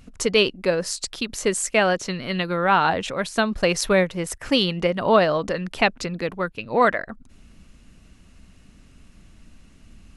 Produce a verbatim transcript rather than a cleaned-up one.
up-to-date ghost keeps his skeleton in a garage or someplace where it is cleaned and oiled and kept in good working order.